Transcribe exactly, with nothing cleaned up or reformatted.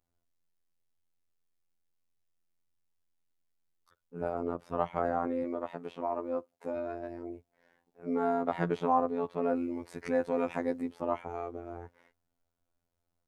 لا انا بصراحة يعني ما بحبش العربيات، آه، يعني ما بحبش العربيات ولا الموتوسيكلات ولا الحاجات دي بصراحة.